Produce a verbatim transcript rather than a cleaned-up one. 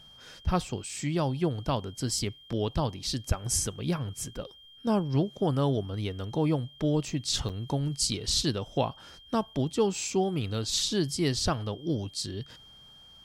它所需要用到的这些波到底是长什么样子的。那如果呢，我们也能够用波去成功解释的话，那不就说明了世界上的物质